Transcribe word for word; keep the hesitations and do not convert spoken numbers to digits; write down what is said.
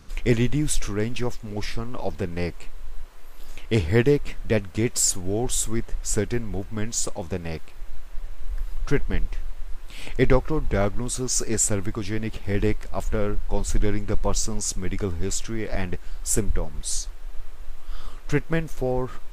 a reduced range of motion of the neck, a headache that gets worse with certain movements of the neck. Treatment. A doctor diagnoses a cervicogenic headache after considering the person's medical history and symptoms. Treatment for